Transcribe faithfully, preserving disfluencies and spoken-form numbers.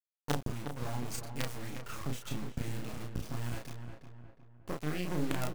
probably almost every Christian band on the planet. But they're even now